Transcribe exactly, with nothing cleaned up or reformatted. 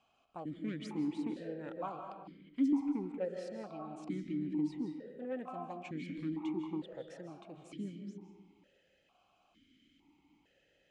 By the horse they are certainly not light, as is proved by the snapping and stamping of his hoof when one of them ventures upon a too close proximity to his heels.